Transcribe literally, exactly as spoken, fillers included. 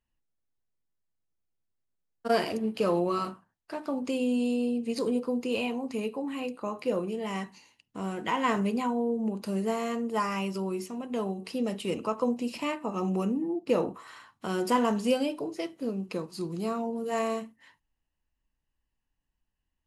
Ờ, anh, kiểu, ờ, các công ty ví dụ như công ty em cũng thế, cũng hay có, kiểu như là, ờ, đã làm với nhau một thời gian dài rồi, xong bắt đầu khi mà chuyển qua công ty khác hoặc là muốn, kiểu, ờ, ra làm riêng ấy, cũng sẽ thường, kiểu, rủ nhau ra.